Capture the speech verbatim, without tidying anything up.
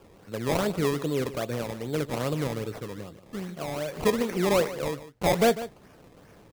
ഞാൻ കേൾക്കുന്ന ഒരു കഥയാണ്, നിങ്ങൾ കാണുന്നതാണ് ഒരു സിനിമ. ശരിക്കും ഇങ്ങനെ